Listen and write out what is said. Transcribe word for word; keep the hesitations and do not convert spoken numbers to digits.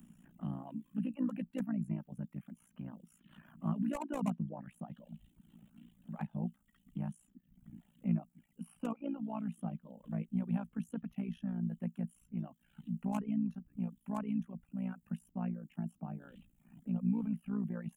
Um, we can look at different examples at different scales. Uh, we all know about the water cycle. I hope, yes. You know, so in the water cycle, right? You know, we have precipitation that, that gets you know brought into you know brought into a plant, perspired, transpired. You know, moving through various